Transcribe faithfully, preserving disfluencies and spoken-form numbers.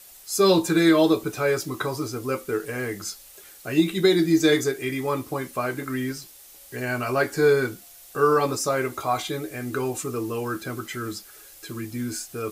So today all the Pitayas mucosas have left their eggs. I incubated these eggs at eighty-one point five degrees, and I like to err on the side of caution and go for the lower temperatures to reduce the